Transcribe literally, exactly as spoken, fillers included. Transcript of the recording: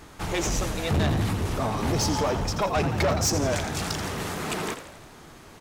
In case there's something in there. Oh, this is like, it's got like guts in it.